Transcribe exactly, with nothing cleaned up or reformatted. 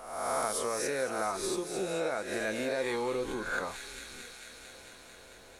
a hacer la subunidad de la lira de oro turca.